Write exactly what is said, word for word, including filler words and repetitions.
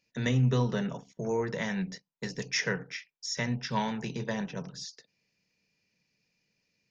The main building of Ford End is the church Saint John the Evangelist.